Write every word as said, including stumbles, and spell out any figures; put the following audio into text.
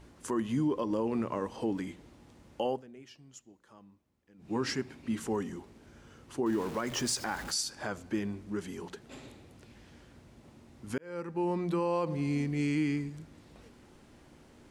For you alone are holy. All the nations will come and worship before you, for your righteous acts have been revealed. Verbum Domini.